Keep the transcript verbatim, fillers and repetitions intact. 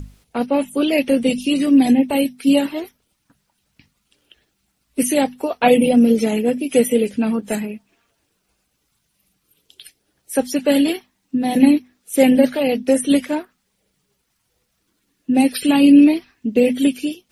अब आप वो लेटर देखिए जो मैंने टाइप किया है, इससे आपको आइडिया मिल जाएगा कि कैसे लिखना होता है। सबसे पहले मैंने सेंडर का एड्रेस लिखा, नेक्स्ट लाइन में डेट लिखी,